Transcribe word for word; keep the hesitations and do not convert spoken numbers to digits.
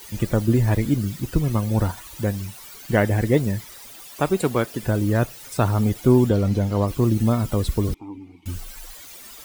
yang kita beli hari ini itu memang murah dan nggak ada harganya. Tapi coba kita lihat saham itu dalam jangka waktu lima atau sepuluh tahun.